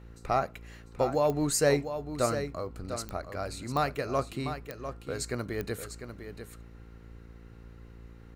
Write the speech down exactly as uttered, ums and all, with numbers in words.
pack. But what I will say, I will don't say, open this don't pack, open guys. This you, might pack, guys. you might get lucky, but it's going to be a different.